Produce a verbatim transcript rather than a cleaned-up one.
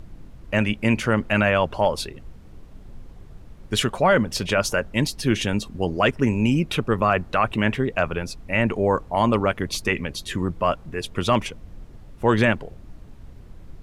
and the interim N I L policy. This requirement suggests that institutions will likely need to provide documentary evidence and or on-the-record statements to rebut this presumption. For example,